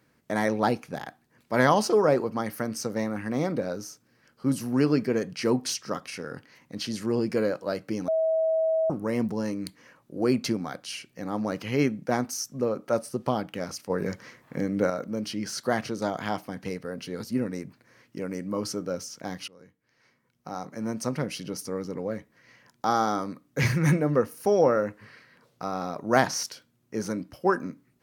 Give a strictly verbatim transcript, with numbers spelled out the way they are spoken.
And I like that. But I also write with my friend Savannah Hernandez, who's really good at joke structure. And she's really good at like being like rambling way too much. And I'm like, hey, that's the that's the podcast for you. And uh, then she scratches out half my paper and she goes, you don't need you don't need most of this, actually. Um, and then sometimes she just throws it away. Um, and then number four, uh, rest is important.